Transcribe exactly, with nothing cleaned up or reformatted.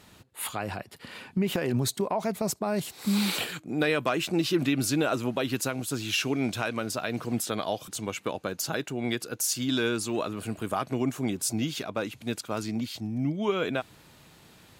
Freiheit. Michael, musst du auch etwas beichten? Naja, beichten nicht in dem Sinne, also wobei ich jetzt sagen muss, dass ich schon einen Teil meines Einkommens dann auch zum Beispiel auch bei Zeitungen jetzt erziele, so, also für den privaten Rundfunk jetzt nicht, aber ich bin jetzt quasi nicht nur in der